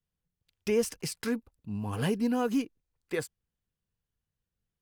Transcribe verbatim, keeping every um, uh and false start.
test strip मलाई दिनअघि त्यस